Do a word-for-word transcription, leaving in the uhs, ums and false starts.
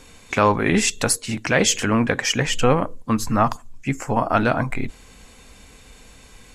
glaube ich, dass die Gleichstellung der Geschlechter uns nach wie vor alle angeht.